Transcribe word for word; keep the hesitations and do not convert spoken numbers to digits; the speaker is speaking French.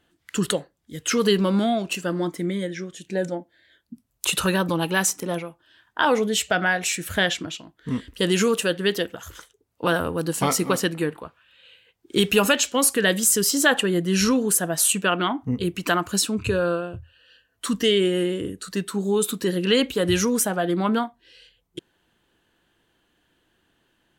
Tout le temps. Il y a toujours des moments où tu vas moins t'aimer, il y a des jours où tu te lèves dans... Tu te regardes dans la glace et t'es là genre... Ah, aujourd'hui, je suis pas mal, je suis fraîche, machin. Mm. Puis il y a des jours où tu vas te lever, tu vas te dire... Voilà, what the fuck, ah, c'est quoi ah. cette gueule, quoi. Et puis en fait, je pense que la vie, c'est aussi ça, tu vois. Il y a des jours où ça va super bien, mm. et puis t'as l'impression que tout est, tout est tout rose, tout est réglé, puis il y a des jours où ça va aller moins bien.